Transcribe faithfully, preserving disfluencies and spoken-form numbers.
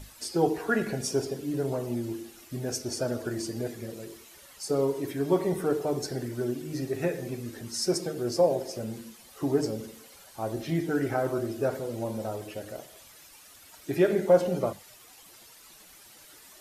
still pretty consistent even when you, you miss the center pretty significantly. So if you're looking for a club that's going to be really easy to hit and give you consistent results, and who isn't, uh, the G thirty Hybrid is definitely one that I would check out. If you have any questions about it,